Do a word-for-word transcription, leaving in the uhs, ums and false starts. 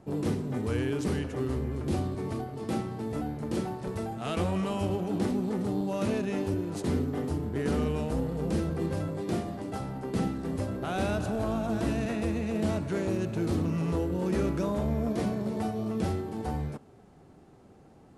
always be true. I don't know what it is to be alone. That's why I dread to know you're gone.